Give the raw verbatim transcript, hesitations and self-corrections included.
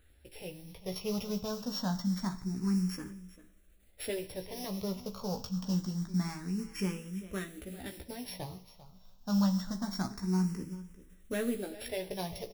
the king that he would rebuild a certain chapel at Windsor. So he took a number of the court, including Mary, Jane, Brandon, and myself, and went with us up to London, where we lunched overnight at